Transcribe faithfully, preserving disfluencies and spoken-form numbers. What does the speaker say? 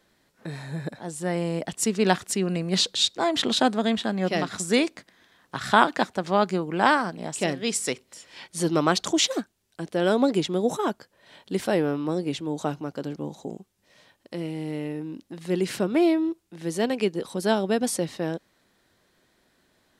אז הציבי לך ציונים. יש שניים, שלושה דברים שאני עוד מחזיק, אחר כך תבוא הגאולה, אני אעשה ריסט. זה ממש תחושה. אתה לא מרגיש מרוחק. לפעמים אני מרגיש מרוחק מהקדוש ברוך הוא. ולפעמים, וזה נגיד חוזר הרבה בספר,